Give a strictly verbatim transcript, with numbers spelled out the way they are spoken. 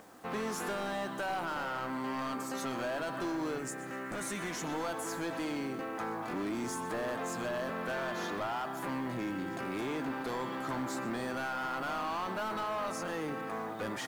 Bist du nicht daheim, wenn's schon weiter tust, dann sieh ich schwarz für dich. Wo ist der zweite Schlapfen hin? Jeden Tag kommst mit einer anderen Ausrede beim